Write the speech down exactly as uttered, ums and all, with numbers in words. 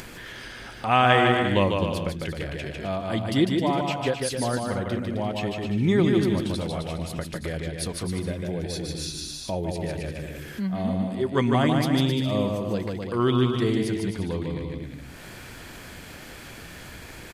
I loved Inspector Gadget. Uh, I did watch Get Smart, but I didn't watch it nearly as much as I watched Inspector Gadget. So for me, that voice is always Gadget. Mm-hmm. Um, it reminds me of like, like early days of Nickelodeon.